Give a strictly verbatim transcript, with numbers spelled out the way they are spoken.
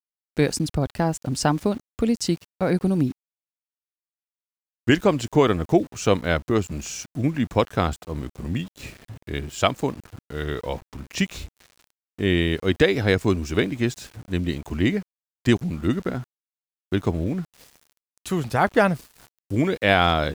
Børsens podcast om samfund, politik og økonomi. Velkommen til Corydon og Co., som er Børsens ugentlige podcast om økonomi, øh, samfund øh, og politik. Øh, og i dag har jeg fået en usædvanlig gæst, nemlig en kollega. Det er Rune Lykkeberg. Velkommen, Rune. Tusind tak, Bjarne. Rune er